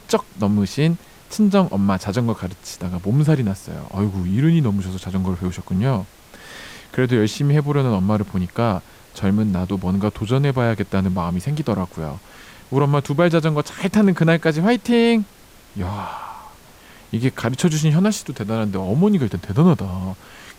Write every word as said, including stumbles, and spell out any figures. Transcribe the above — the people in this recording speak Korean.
쩍 넘으신 친정엄마 자전거 가르치다가 몸살이 났어요. 아이고, 이른이 넘으셔서 자전거를 배우셨군요. 그래도 열심히 해보려는 엄마를 보니까 젊은 나도 뭔가 도전해봐야겠다는 마음이 생기더라고요. 우리 엄마 두발 자전거 잘 타는 그날까지 화이팅! 이야, 이게 가르쳐주신 현아씨도 대단한데 어머니가 일단 대단하다.